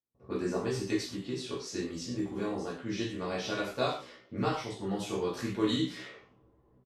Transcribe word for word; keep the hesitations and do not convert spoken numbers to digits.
Votre désarmé s'est expliqué sur ces missiles découverts dans un Q G du maréchal Haftar. Il marche en ce moment sur euh, Tripoli.